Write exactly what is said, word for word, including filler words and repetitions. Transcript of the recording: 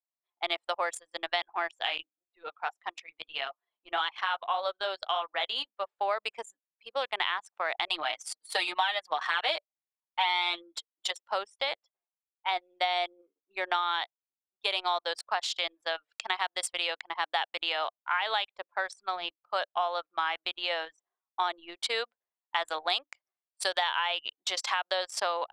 And if the horse is an event horse, I do a cross-country video. You know, I have all of those already before because people are going to ask for it anyways. So you might as well have it and just post it. And then you're not getting all those questions of, can I have this video? Can I have that video? I like to personally put all of my videos on YouTube as a link so that I just have those. So